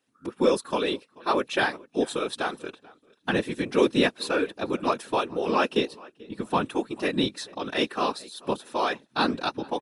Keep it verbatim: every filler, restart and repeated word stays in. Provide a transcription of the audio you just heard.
with Will's colleague Howard Chang, also of Stanford. And if you've enjoyed the episode and would like to find more like it, you can find Talking Techniques on Acast, Spotify and Apple Podcasts.